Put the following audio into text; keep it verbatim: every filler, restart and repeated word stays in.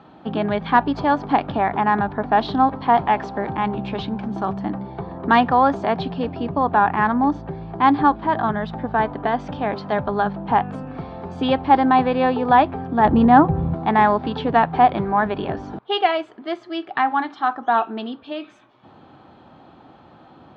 Megan with Happy Trails Pet Care, and I'm a professional pet expert and nutrition consultant. My goal is to educate people about animals and help pet owners provide the best care to their beloved pets. See a pet in my video you like? Let me know, and I will feature that pet in more videos. Hey guys, this week I want to talk about mini pigs.